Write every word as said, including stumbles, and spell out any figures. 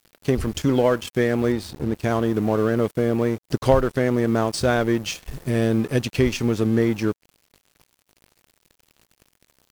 came from two large families in the county, the Martorano family, the Carter family in Mount Savage, and education was a major